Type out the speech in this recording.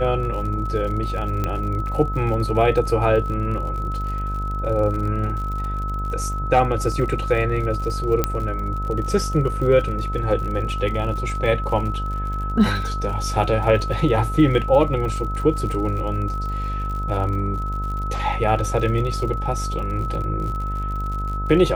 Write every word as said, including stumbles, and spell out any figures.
und äh, mich an, an Gruppen und so weiter zu halten. Und ähm, das, damals das Judo-Training, das, das wurde von einem Polizisten geführt und ich bin halt ein Mensch, der gerne zu spät kommt. Und das hatte halt ja viel mit Ordnung und Struktur zu tun und ähm, ja, das hatte mir nicht so gepasst und dann bin ich